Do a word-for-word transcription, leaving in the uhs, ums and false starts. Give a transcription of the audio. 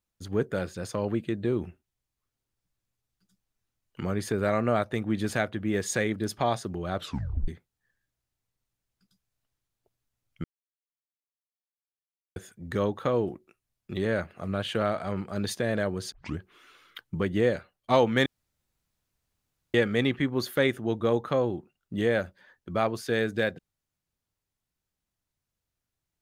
is with us. That's all we could do. Moni says, I don't know. I think we just have to be as saved as possible. Absolutely. Go code. Yeah, I'm not sure I, I understand that was, but yeah. Oh, many, yeah, many people's faith will go cold. Yeah, the Bible says that